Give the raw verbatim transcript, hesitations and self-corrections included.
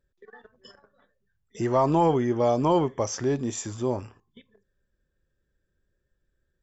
ивановы ивановы последний сезон